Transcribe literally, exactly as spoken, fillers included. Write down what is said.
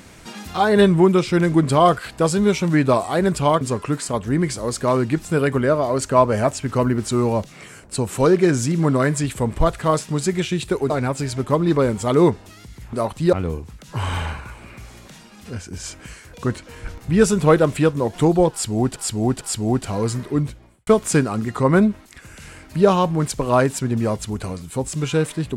Einen wunderschönen guten Tag, da sind wir schon wieder. Einen Tag unserer Glücksrad Remix Ausgabe, gibt es eine reguläre Ausgabe. Herzlich willkommen, liebe Zuhörer, zur Folge siebenundneunzig vom Podcast Musikgeschichte und ein herzliches Willkommen, lieber Jens. Hallo. Und auch dir. Hallo. Das ist gut. Wir sind heute am vierten Oktober zweitausendvierzehn angekommen. Wir haben uns bereits mit dem Jahr zweitausendvierzehn beschäftigt